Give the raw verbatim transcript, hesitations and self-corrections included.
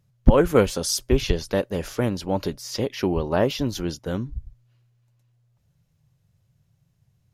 Both were suspicious that their friends wanted sexual relations with them.